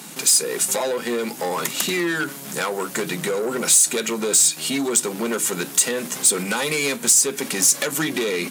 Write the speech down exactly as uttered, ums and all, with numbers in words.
to say follow him on here. Now we're good to go. We're going to schedule this. He was the winner for the tenth. So nine a.m. Pacific is every day